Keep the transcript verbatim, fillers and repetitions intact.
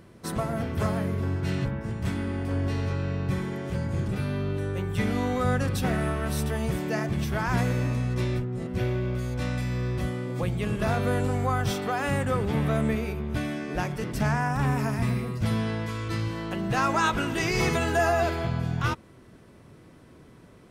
Smart bright, and you were the terror strength that tried. When your loving washed right over me like the tide, and now I believe in love.